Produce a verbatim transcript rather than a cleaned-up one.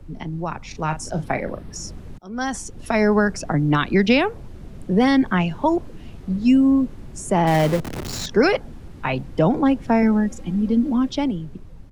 and watch lots of fireworks. Unless fireworks are not your jam, then I hope you said, screw it, I don't like fireworks, and you didn't watch any.